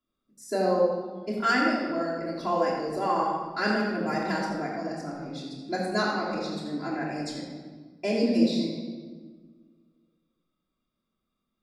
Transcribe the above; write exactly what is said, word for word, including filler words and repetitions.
So if I'm at work and a call light goes off, I'm not gonna bypass and be like, "Oh, that's my patient's that's not my patient's room, I'm not answering." Any patient